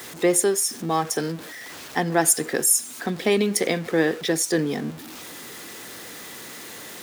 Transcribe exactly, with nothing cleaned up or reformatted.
Vessus, Martin, and Rusticus, complaining to Emperor Justinian.